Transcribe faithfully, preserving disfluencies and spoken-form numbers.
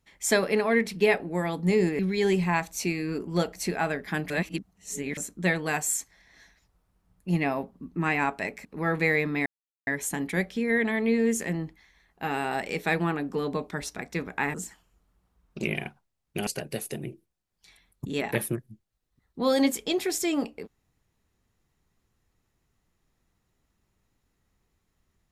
So in order to get world news, you really have to look to other countries. They're less, you know, myopic. We're very American-centric here in our news. And uh, if I want a global perspective, I have... Yeah, that's that definitely. Yeah. Definitely. Well, and it's interesting.